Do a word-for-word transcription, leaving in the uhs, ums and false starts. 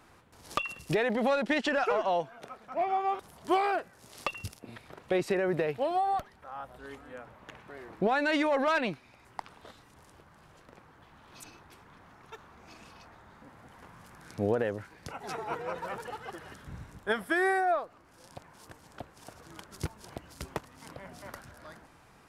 Get it before the pitcher does. Uh-oh. Base hit every day. Ah, three, yeah. Why not you are running? Whatever. Infield!